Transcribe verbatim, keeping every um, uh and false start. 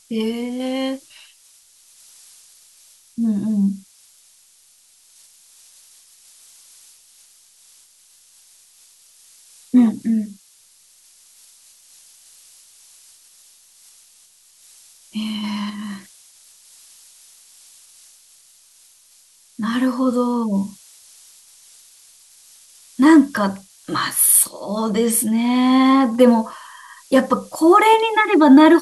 ええ、うんうん。うんうん。ええ、なるほど。なんか、まあ、そうですね。でも、やっぱ高齢になればなる